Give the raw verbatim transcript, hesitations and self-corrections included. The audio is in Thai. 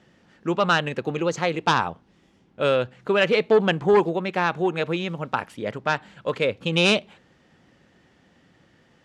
รู้ประมาณนึงแต่กูไม่รู้ว่าใช่หรือเปล่าเออคือเวลาที่ไอ้ปุ้มมันพูดกูก็ไม่กล้าพูดไงเพราะยี่มันคนปากเสียถูกป่ะโอเคทีนี้